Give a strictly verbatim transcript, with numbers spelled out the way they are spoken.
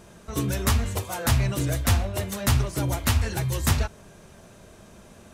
De lunes, ojalá que no se acaben nuestros aguacates, la cosecha.